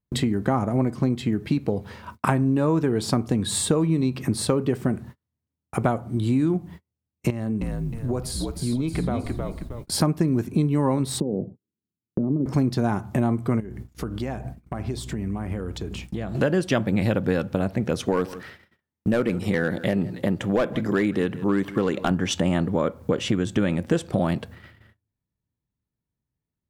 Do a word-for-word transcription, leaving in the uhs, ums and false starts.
to your God. I want to cling to your people. I know there is something so unique and so different about you and, and what's, what's unique, what's about, unique about something within your own soul. And I'm going to cling to that, and I'm going to forget my history and my heritage. Yeah, that is jumping ahead a bit, but I think that's worth noting here. And, and to what degree did Ruth really understand what, what she was doing at this point?